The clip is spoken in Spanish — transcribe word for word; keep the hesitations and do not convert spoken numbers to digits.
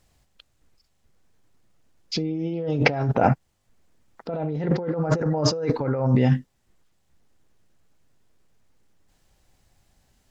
Sí, me encanta. Para mí es el pueblo más hermoso de Colombia.